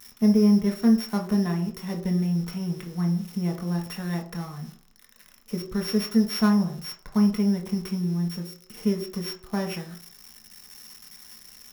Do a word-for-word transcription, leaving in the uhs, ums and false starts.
and the indifference of the knight had been maintained when he had left her at dawn, his persistent silence pointing the continuance of his displeasure.